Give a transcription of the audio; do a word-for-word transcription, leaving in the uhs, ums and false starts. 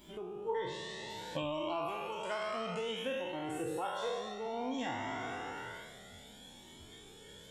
București. Avem contractul de Iveco care se face în România.